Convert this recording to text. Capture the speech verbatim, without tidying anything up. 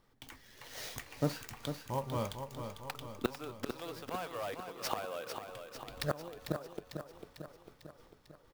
What? What? What? What? What? What? What? What? There's, a, there's another survivor icon. Highlights. Highlights. Highlights. No, no, no, no, no.